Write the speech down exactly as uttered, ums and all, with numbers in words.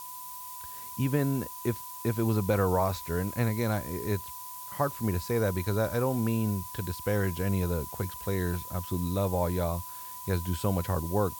even if if it was a better roster, and, and again, I, it's hard for me to say that because I, I don't mean to disparage any of the Quakes players. I absolutely love all y'all. You guys do so much hard work.